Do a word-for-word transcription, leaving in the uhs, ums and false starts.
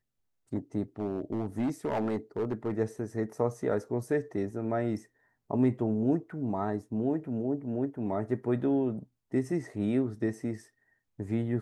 que tipo, o vício aumentou depois dessas redes sociais, com certeza, mas aumentou muito mais, muito, muito, muito mais depois do, desses reels, desses vídeos